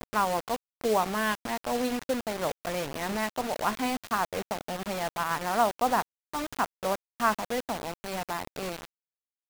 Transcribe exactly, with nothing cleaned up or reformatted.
เราก็กลัวมากแม่ก็วิ่งขึ้นไปหลบอะไรอย่างเงี้ยแม่ก็บอกว่าให้พาไปส่งโรงพยาบาลแล้วเราก็แบบต้องขับรถพาเขาไปส่งโรงพยาบาลเอง